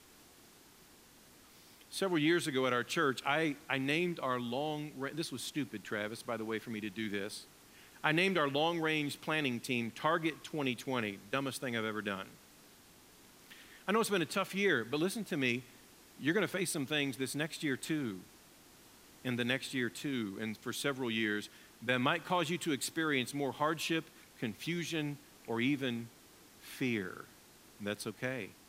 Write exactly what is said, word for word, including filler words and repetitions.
Several years ago at our church, I, I named our long, this was stupid, Travis, by the way, for me to do this. I named our long-range planning team Target twenty twenty, dumbest thing I've ever done. I know it's been a tough year, but listen to me, you're going to face some things this next year too, and the next year too, and for several years that might cause you to experience more hardship, confusion, or even fear. And that's okay.